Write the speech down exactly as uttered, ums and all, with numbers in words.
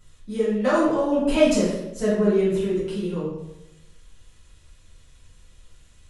"You low old caitiff," said William through the keyhole.